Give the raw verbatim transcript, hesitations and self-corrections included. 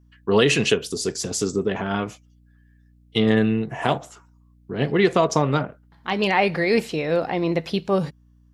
relationships, the successes that they have in health, right? What are your thoughts on that? I mean, I agree with you. I mean, the people